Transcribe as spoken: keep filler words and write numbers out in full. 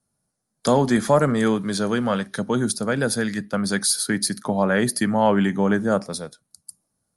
Taudi farmi jõudmise võimalike põhjuste väljaselgitamiseks sõitsid kohale Eesti Maaülikooli teadlased.